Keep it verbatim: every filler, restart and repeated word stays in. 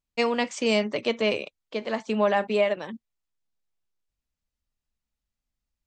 en un accidente que te, que te lastimó la pierna.